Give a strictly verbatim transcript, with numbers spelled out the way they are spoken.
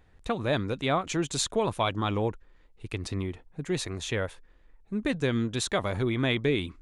"Tell them that the archer is disqualified, my lord," he continued, addressing the sheriff, "and bid them discover who he may be.